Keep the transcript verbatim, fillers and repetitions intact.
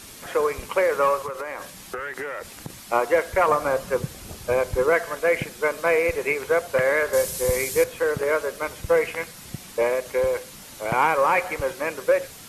so we can clear those with them. Very good. Uh, just tell them that the, that the recommendation's been made, that he was up there, that uh, he did serve the other administration, that uh, I like him as an individual.